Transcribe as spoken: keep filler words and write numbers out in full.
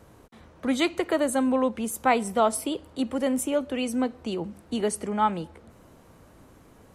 Projecte que desenvolupi espais d'oci i potencie el turisme actiu i gastronòmic.